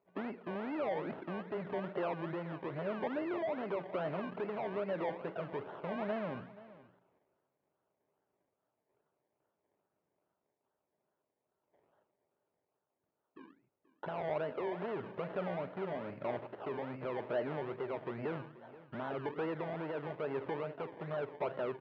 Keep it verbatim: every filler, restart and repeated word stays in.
E tentando ter algo dentro do terreno, vamos melhorar o negócio da renda, porque ele vai ver o negócio que tá acontecendo, né? Na hora, ô Gu, pensa não aqui, homem, ó, se eu vou me entregar pra ele, não vou pegar o primeiro, mas depois eu dou uma ligadinha pra ele, se eu vou entrar com o primeiro spot aí.